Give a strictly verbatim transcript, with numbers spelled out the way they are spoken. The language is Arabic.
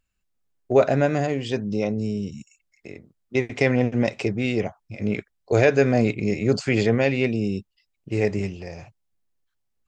وأمامها يوجد يعني بركة من الماء كبيرة يعني، وهذا ما ي- يضفي جمالية ل- لهذه ال-